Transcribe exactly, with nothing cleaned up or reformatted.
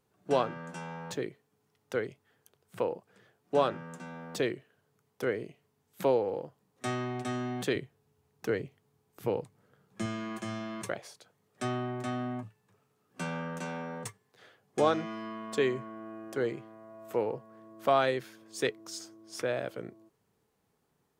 One, two, three, four. One, two, three, four. Two, three, four. Rest. One, two, three, four, five, six, seven,